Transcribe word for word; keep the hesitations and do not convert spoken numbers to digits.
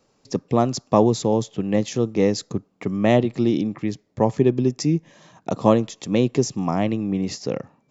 The plant's power source to natural gas could dramatically increase profitability, according to Jamaica's mining minister.